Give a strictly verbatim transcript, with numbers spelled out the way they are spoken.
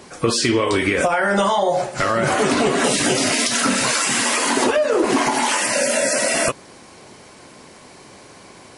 Let's see what we get. Fire in the hole. All right. Woo!